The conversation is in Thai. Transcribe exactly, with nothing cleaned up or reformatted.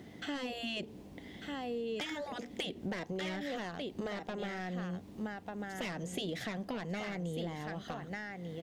ภัยภัยแอ้งรถติดแบบนี้ค่ะมาประมาณมาประมาณ สามสี่ ครั้งก่อนหน้านี้แล้วค่ะก่อนหน้านี้